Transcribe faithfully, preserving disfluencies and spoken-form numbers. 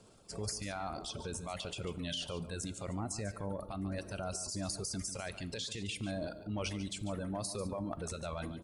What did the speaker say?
dyskusja, żeby zwalczać również tą dezinformację, jaką panuje teraz w związku z tym strajkiem. Też chcieliśmy umożliwić młodym osobom, aby zadawali